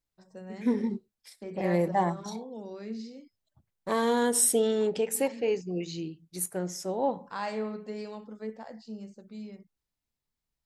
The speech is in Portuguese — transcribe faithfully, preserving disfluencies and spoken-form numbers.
Gosta, né? É verdade. Feriadão hoje. Ah, sim. O que que você fez hoje? Descansou? Aí eu dei uma aproveitadinha, sabia?